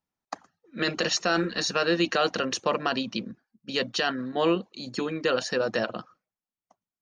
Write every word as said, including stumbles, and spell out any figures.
Mentrestant es va dedicar al transport marítim, viatjant molt i lluny de la seva terra.